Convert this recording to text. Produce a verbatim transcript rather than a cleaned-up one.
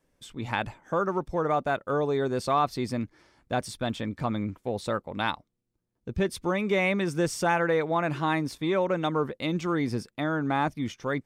We had heard a report about that earlier this offseason. That suspension coming full circle now. The Pitt Spring game is this Saturday at one at Heinz Field. A number of injuries as Aaron Matthews, Trey